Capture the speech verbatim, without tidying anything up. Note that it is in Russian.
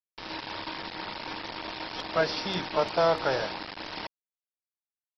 Спаси, потакая.